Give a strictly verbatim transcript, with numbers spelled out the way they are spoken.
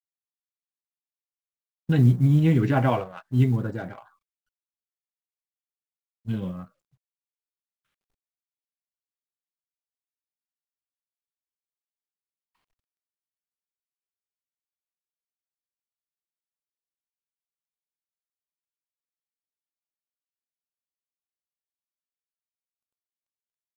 那你你已经有驾照了吗？英国的驾照？没有啊。